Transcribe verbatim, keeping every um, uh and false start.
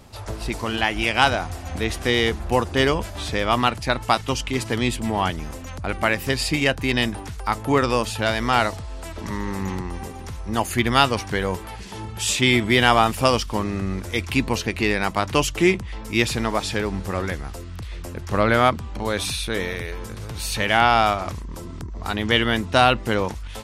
si con la llegada de este portero se va a marchar Patoski este mismo año. Al parecer sí ya tienen acuerdos Ademar mmm, no firmados, pero sí bien avanzados con equipos que quieren a Patoski, y ese no va a ser un problema. El problema pues eh, será a nivel mental, pero